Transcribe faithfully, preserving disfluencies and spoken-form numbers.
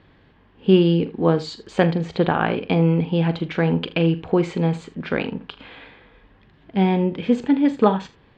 he was sentenced to die, and he had to drink a poisonous drink. And he spent his last